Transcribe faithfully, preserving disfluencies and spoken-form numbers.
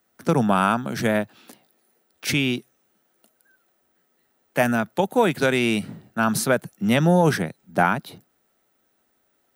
ktorú mám, že či ten pokoj, ktorý nám svet nemôže dať,